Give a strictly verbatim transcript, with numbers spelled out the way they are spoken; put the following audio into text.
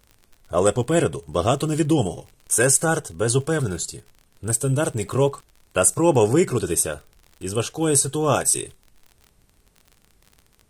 Але попереду багато невідомого. Це старт без упевненості, нестандартний крок та спроба викрутитися із важкої ситуації.